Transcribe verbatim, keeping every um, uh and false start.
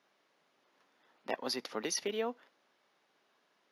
That was it for this video.